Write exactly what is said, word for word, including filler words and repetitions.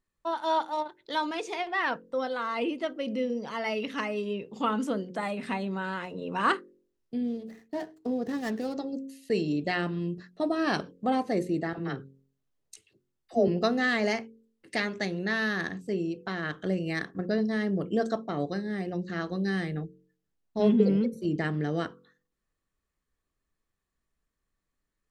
เออเออเออเราไม่ใช่แบบตัวร้ายที่จะไปดึงอะไรใครความสนใจใครมาอย่างงี้ปะอืมถ้าโอ้ถ้างั้นก็ต้องสีดำเพราะว่าเวลาใส่สีดำอ่ะผมก็ง่ายและการแต่งหน้าสีปากอะไรเงี้ยมันก็ง่ายหมดเลือกกระเป๋าก็ง่ายรองเท้าก็ง่ายเนาะเพราะเปลี่ยนอือหือเป็นสีดำแล้วอ่ะ